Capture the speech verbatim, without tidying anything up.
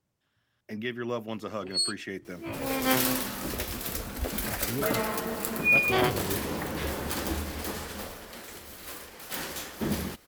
and give your loved ones a hug and appreciate them. That's